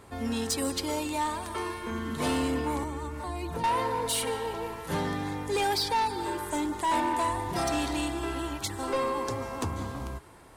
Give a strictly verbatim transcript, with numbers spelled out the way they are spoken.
你就这样离我而远去，留下一份淡淡的离愁。